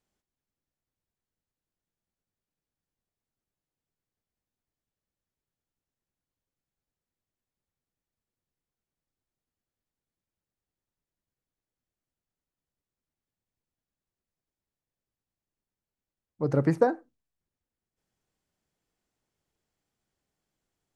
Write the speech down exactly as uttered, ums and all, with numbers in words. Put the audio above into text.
¿Otra pista?